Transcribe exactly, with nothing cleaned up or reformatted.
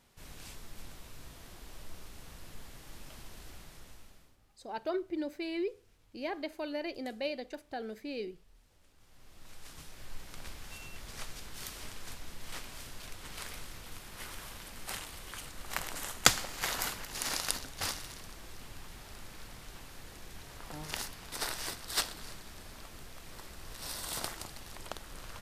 So a tompi no feewi yarde follere ina beyda coftal no feewi.